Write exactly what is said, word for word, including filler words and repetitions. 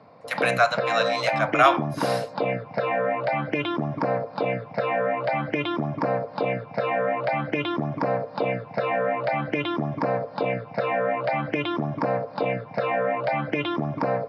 interpretada pela Lília Cabral.